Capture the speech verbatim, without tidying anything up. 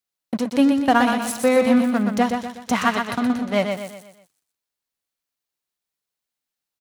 And to think that I had spared him from death to have it come to this.